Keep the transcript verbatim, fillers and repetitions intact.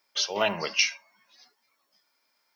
language